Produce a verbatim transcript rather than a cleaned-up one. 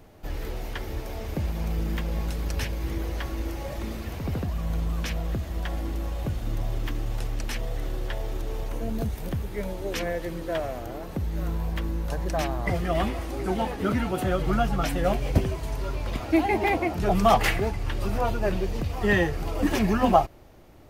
그러면 구경하고 가야 됩니다. 갑시다. 오면 요거 여기를 보세요. 놀라지 마세요. 엄마. 이거 와도 되는 거지? 예. 일단 눌러봐.